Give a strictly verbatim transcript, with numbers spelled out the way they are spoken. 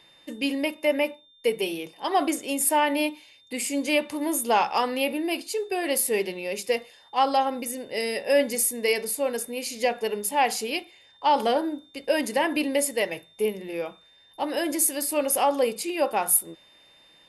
bilmek demek de değil. Ama biz insani düşünce yapımızla anlayabilmek için böyle söyleniyor. İşte Allah'ın bizim e, öncesinde ya da sonrasında yaşayacaklarımız her şeyi Allah'ın bi- önceden bilmesi demek deniliyor. Ama öncesi ve sonrası Allah için yok aslında.